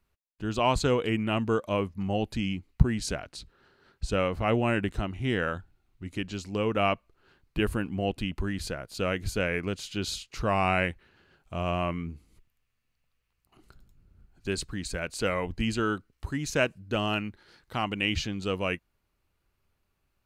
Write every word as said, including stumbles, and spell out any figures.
There's also a number of multi presets. So if I wanted to come here, we could just load up different multi presets. So I could say, let's just try um, this preset. So these are preset done combinations of like